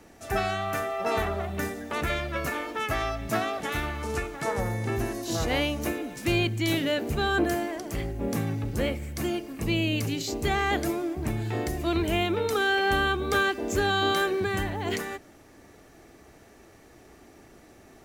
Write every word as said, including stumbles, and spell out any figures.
Schön wie die Levone, richtig wie die Sterne von Himmel Amazone.